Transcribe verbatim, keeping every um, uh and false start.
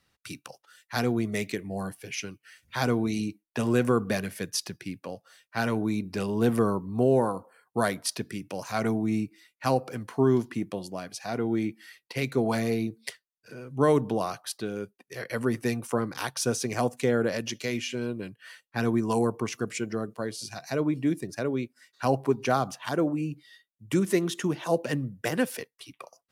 people? How do we make it more efficient? How do we deliver benefits to people? How do we deliver more rights to people? How do we help improve people's lives? How do we take away uh, roadblocks to everything from accessing healthcare to education? And how do we lower prescription drug prices? How, how do we do things? How do we help with jobs? How do we do things to help and benefit people?